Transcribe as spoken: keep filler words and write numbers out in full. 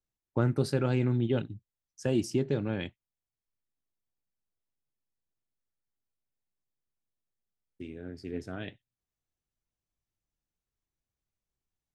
¿Cuántos ceros hay en un millón? ¿Seis, siete o nueve? Sí, a ver si le sabe.